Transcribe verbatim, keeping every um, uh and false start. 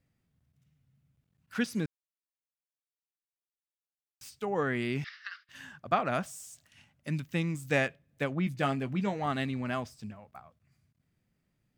Christmas story about us and the things that, that we've done that we don't want anyone else to know about.